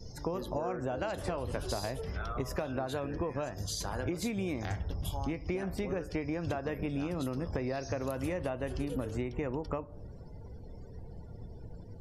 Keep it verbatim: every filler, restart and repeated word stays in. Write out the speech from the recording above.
Score और ज़्यादा अच्छा हो सकता है, इसका अंदाज़ा उनको है। इसीलिए ये टीएमसी का स्टेडियम दादा के लिए उन्होंने तैयार करवा दिया है। दादा की मर्जी है कि वो कब